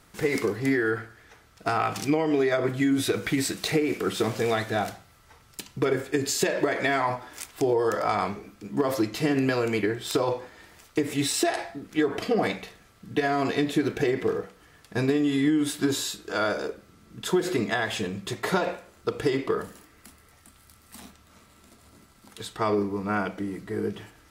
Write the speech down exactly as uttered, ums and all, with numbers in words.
paper here. Uh, normally I would use a piece of tape or something like that. But if it's set right now for um, roughly ten millimeters. So if you set your point down into the paper and then you use this uh, twisting action to cut the paper, this probably will not be good.